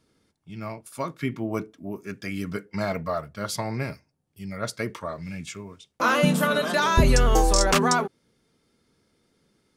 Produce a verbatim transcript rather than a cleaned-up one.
You know, fuck people with, with if they get mad about it. That's on them. You know, that's their problem. It ain't yours. I ain't trying to die young, so I gotta ride.